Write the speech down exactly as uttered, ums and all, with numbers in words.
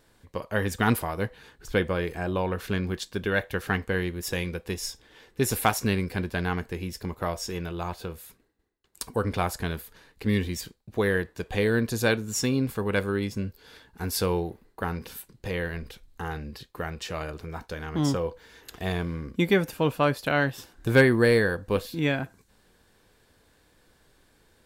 or his grandfather, who's played by uh, Lawler Flynn, which the director Frank Berry was saying that this this is a fascinating kind of dynamic that he's come across in a lot of working class kind of communities where the parent is out of the scene for whatever reason, and so grandparent and grandchild and that dynamic. Mm. So um, you give it the full five stars. The very rare, but yeah.